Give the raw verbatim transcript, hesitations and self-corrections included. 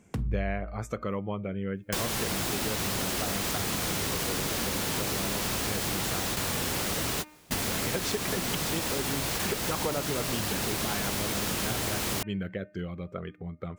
de azt akarom mondani, hogy ez azt jelenti, hogy olyan talán számít, hogy gyakorlatilag mindkettő pályán van, mind a kettő adat, amit mondtam